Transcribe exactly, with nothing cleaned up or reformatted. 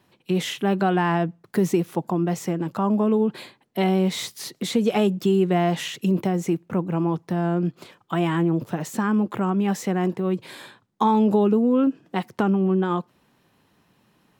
és legalább középfokon beszélnek angolul, és, és egy egyéves intenzív programot ajánlunk fel számukra, ami azt jelenti, hogy angolul megtanulnak